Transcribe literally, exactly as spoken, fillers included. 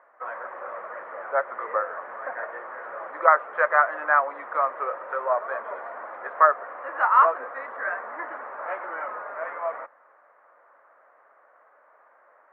That's a good burger. You guys should check out In-N-Out when you come to, to Los Angeles. It's perfect. This is an awesome food truck. Thank you, man.